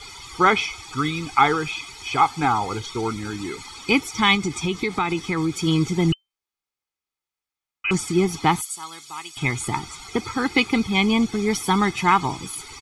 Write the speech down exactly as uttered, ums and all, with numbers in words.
Fresh, green, Irish. Shop now at a store near you. It's time to take your body care routine to the Osea's bestseller body care set, the perfect companion for your summer travels.